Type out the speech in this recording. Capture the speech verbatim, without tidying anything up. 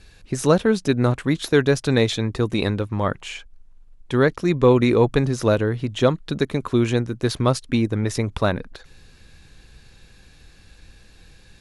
His letters did not reach their destination till the end of March. Directly Bodhi opened his letter, he jumped to the conclusion that this must be the missing planet.